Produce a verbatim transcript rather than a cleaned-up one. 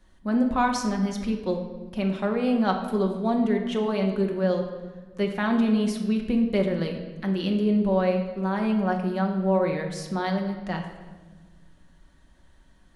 When the parson and his people came hurrying up full of wonder, joy, and goodwill, they found Eunice weeping bitterly, and the Indian boy lying like a young warrior, smiling at death.